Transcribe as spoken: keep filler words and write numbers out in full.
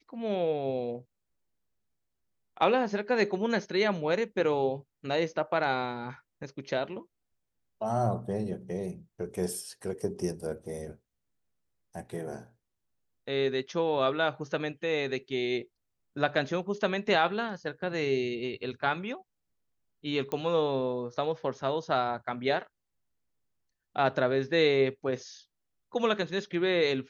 como hablas acerca de cómo una estrella muere, pero nadie está para escucharlo. Ah, ok, ok. Creo que es, creo que entiendo a qué, a qué va. Eh, de hecho, habla justamente de que la canción justamente habla acerca de eh, el cambio y el cómo lo- estamos forzados a cambiar a través de, pues, como la canción describe el